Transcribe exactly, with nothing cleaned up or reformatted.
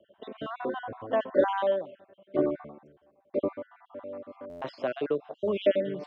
matagal. Kasalukuyan